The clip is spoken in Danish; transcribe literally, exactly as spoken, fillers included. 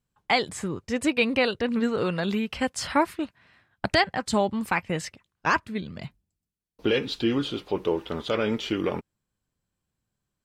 altid, det er til gengæld den vidunderlige kartoffel. Og den er Torben faktisk ret vild med. Blandt stivelsesprodukterne, så er der ingen tvivl om,